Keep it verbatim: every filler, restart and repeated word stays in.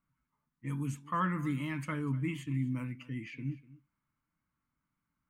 It was part of the anti-obesity medication.